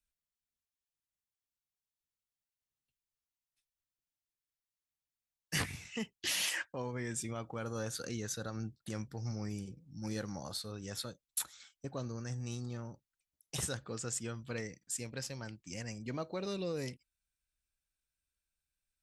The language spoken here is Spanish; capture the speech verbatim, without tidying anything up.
Obvio, sí me acuerdo de eso. Y eso eran tiempos muy, muy hermosos. Y eso, que cuando uno es niño, esas cosas siempre, siempre se mantienen. Yo me acuerdo lo de,